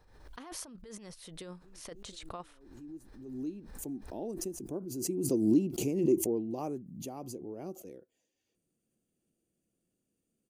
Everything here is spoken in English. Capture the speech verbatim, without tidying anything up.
I have some business to do, said Chichikov. He was the lead, from all intents and purposes, he was the lead candidate for a lot of jobs that were out there.